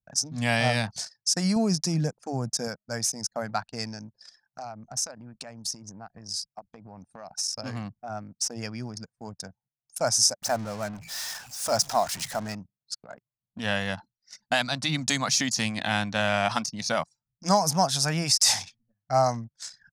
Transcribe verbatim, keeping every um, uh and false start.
lesson. Yeah, yeah, um, yeah. So you always do look forward to those things coming back in, and um, uh, certainly with game season, that is a big one for us. So, mm-hmm. um, so yeah, we always look forward to first of September when the first partridge come in. It's great. Yeah, yeah. Um, and do you do much shooting and uh, hunting yourself? Not as much as I used to. Um,